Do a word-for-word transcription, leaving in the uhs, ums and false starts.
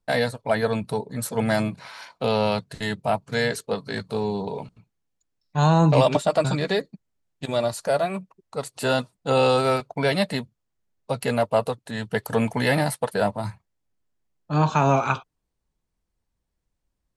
Ya, ya supplier untuk instrumen eh, di pabrik seperti itu. Oh Kalau gitu. Mas Nathan sendiri gimana sekarang kerja eh, kuliahnya di bagian apa atau di background kuliahnya seperti apa? Oh kalau